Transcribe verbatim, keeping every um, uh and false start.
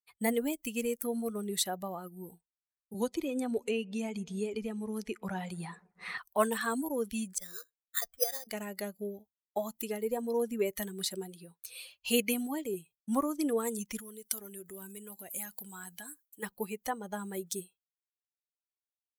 na nĩ wetigĩrĩtwo mũno nĩ ũcamba waguo. Gũtirĩ nyamũ ĩngĩaririe rĩrĩa mũrũthi ũraria. Ona ha mũrũthi nja, hatiarangarangagwo o tiga rĩrĩa mũrũthi wetana mũcemanio. Hĩndĩ ĩmwe-rĩ, mũrũthi nĩ wanyitirwo nĩ toro nĩ ũndũ wa mĩnoga ya kũmatha na kũhĩta mathaa maingĩ.